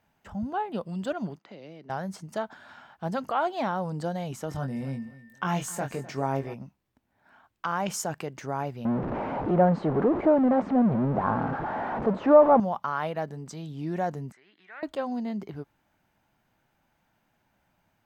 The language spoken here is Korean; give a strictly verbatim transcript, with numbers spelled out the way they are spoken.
정말 여 운전을 못해. 나는 진짜 완전 꽝이야 운전에 있어서는. I suck at driving. I suck at driving. 이런 식으로 표현을 하시면 됩니다. 그래서 주어가 뭐 I라든지 you라든지 이럴 경우는